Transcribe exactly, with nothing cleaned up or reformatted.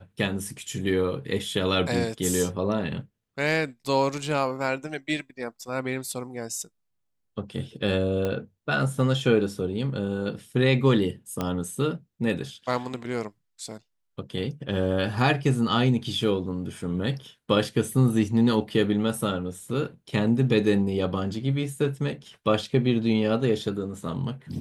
Kendisi küçülüyor, eşyalar büyük Evet. geliyor falan ya. Ve doğru cevabı verdim ve bir bir yaptılar. Benim sorum gelsin. Okey. Ee, ben sana şöyle sorayım. Ee, Fregoli sarnısı nedir? Ben bunu biliyorum. Güzel. Okey. Ee, herkesin aynı kişi olduğunu düşünmek, başkasının zihnini okuyabilme sarnısı, kendi bedenini yabancı gibi hissetmek, başka bir dünyada yaşadığını sanmak.